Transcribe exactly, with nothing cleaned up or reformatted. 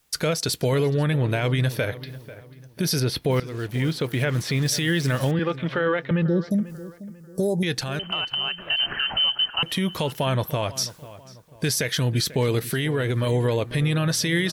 Discussed, a spoiler warning will now be in effect. This is a spoiler review, so if you haven't seen the series and are only looking for a recommendation, there will be a time two called Final Thoughts. This section will be spoiler-free, where I give my overall opinion on a series,